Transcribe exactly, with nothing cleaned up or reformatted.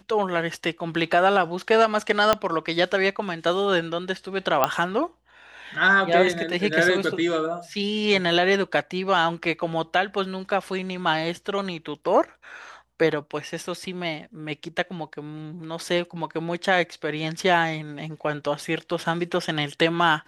tornar este, complicada la búsqueda, más que nada por lo que ya te había comentado de en dónde estuve trabajando. Ah, ok, Ya ves en que te el, dije en el que área solo estu- educativa, ¿verdad? sí, en el área educativa, aunque como tal, pues nunca fui ni maestro ni tutor, pero pues eso sí me, me quita como que, mm, no sé, como que mucha experiencia en, en cuanto a ciertos ámbitos en el tema